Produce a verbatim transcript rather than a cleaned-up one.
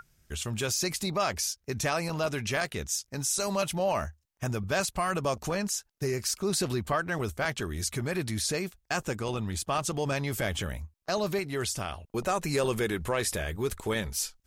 from just sixty bucks, Italian leather jackets, and so much more. And the best part about Quince, they exclusively partner with factories committed to safe, ethical, and responsible manufacturing. Elevate your style without the elevated price tag with Quince.